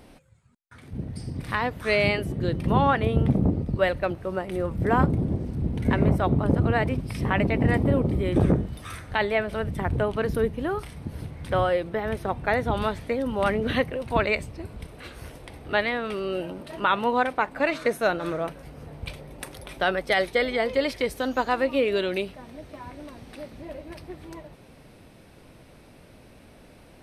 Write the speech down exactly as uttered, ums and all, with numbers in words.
Hi friends, good morning, welcome to my new blog. আমি সকাল সকাল আজ সাড়ে চারটা রাতে উঠি যাইଛୁ। কালি আমি ସମସ୍ତେ ଛାତ ଉପରେ ଶୋଇଥିଲୁ, ତ ଏବେ ଆମେ ସକାଳେ ସମସ୍ତେ ମର୍ଣ୍ଣିଂ ୱାକ୍ରେ ପଳେଇ ଆସିଛୁ। ମାନେ ମାମୁଁ ଘର ପାଖରେ ଷ୍ଟେସନ୍ ଆମର, ତ ଆମେ ଚାଲି ଚାଲି ଚାଲି ଚାଲି ଷ୍ଟେସନ୍ ପାଖାପାଖି ହେଇଗଲୁଣି।